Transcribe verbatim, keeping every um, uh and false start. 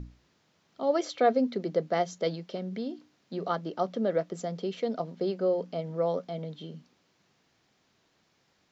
Always striving to be the best that you can be, you are the ultimate representation of vigor and raw energy.